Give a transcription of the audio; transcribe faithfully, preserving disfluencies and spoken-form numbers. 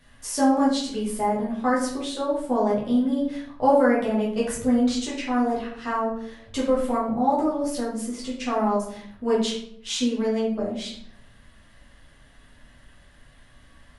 So much to be said, and hearts were so full, and Amy over again explained to Charlotte how to perform all the little services to Charles, which she relinquished.